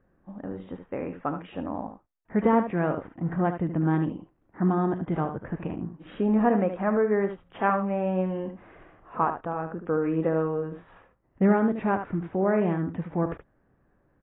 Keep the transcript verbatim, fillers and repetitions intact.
well, it was just very functional. Her dad drove and collected the money. Her mom did all the cooking. She knew how to make hamburgers, chow mein, hot dogs, burritos. They were on the truck from four a.m. to four p.m.